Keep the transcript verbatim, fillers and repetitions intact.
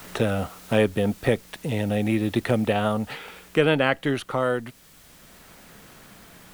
uh, I had been picked and I needed to come down, get an actor's card,